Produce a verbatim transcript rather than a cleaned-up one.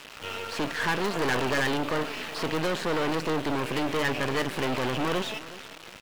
Sid Harris, de la Brigada Lincoln, se quedó solo en este último frente al perder frente a los moros